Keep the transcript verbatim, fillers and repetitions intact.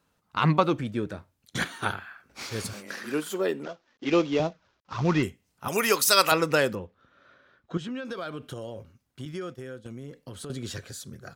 안 봐도 비디오다. 세상에 이럴 수가 있나? 일억이야? 아무리 아무리 역사가 다른다 해도 구십 년대 말부터 비디오 대여점이 없어지기 시작했습니다.